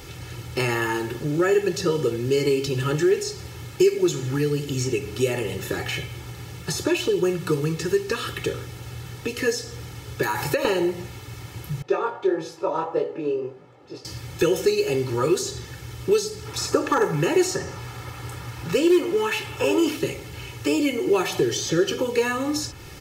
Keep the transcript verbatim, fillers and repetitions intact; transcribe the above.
And right up until the mid eighteen hundreds, it was really easy to get an infection, especially when going to the doctor. Because back then, doctors thought that being just filthy and gross was still part of medicine. They didn't wash anything. They didn't wash their surgical gowns.